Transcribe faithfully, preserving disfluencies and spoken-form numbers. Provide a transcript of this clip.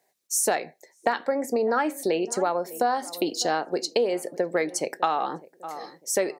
So that brings me nicely to our first feature, which is the rhotic R. So